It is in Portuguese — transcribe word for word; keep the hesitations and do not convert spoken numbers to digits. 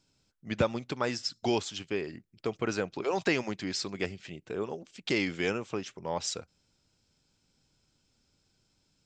me dá muito mais gosto de ver ele. Então, por exemplo, eu não tenho muito isso no Guerra Infinita. Eu não fiquei vendo e falei, tipo, nossa,